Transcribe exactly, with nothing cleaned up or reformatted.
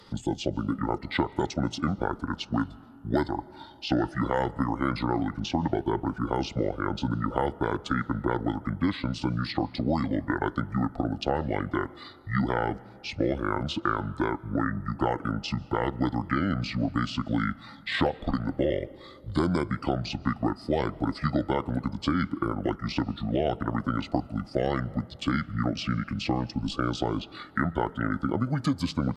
That's something that you have to check. That's when it's impacted. It's with weather. So if you have bigger hands, you're not really concerned about that. But if you have small hands and then you have bad tape and bad weather conditions, then you start to worry a little bit. I think you would put on the timeline that you have small hands and that when you got into bad weather games, you were basically shot putting the ball. Then that becomes a big red flag. But if you go back and look at the tape, and like you said with Drew Lock, and everything is perfectly fine with the tape, and you don't see any concerns with his hand size impacting anything. I mean, we did this thing with